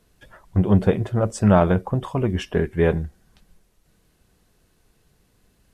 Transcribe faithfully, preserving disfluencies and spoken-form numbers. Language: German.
und unter internationale Kontrolle gestellt werden.